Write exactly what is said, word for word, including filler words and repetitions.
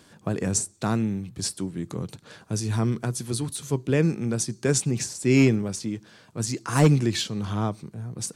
weil erst dann bist du wie Gott. Also sie haben, er hat sie versucht zu verblenden, dass sie das nicht sehen, was sie, was sie eigentlich schon haben, ja, was